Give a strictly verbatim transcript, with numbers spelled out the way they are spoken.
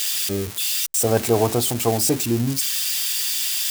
Et ça va être les rotations. Tu vois, on sait que les Knicks,